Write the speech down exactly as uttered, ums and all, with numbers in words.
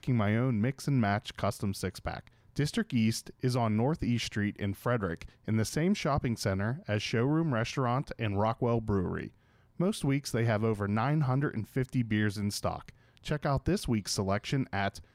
my own mix and match custom six-pack. District East is on Northeast Street in Frederick, in the same shopping center as Showroom Restaurant and Rockwell Brewery. Most weeks they have over nine hundred fifty beers in stock. Check out this week's selection at